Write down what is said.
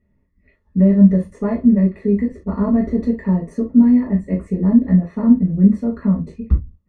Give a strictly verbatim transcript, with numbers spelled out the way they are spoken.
Während des Zweiten Weltkrieges bearbeitete Carl Zuckmayer als Exilant eine Farm in Windsor County.